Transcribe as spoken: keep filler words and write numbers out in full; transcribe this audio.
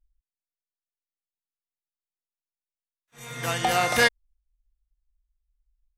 Gaya se